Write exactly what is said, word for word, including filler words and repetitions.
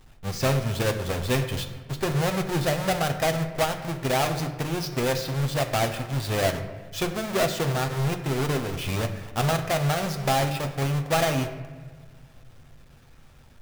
Em São José dos Ausentes, os termômetros ainda marcaram quatro graus e três décimos abaixo de zero. Segundo a Somar Meteorologia, a marca mais baixa foi em Quaraí,